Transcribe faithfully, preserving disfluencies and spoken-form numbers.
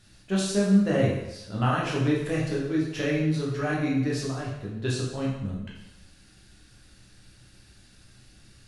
Just seven days, and I shall be fettered with chains of dragging dislike and disappointment.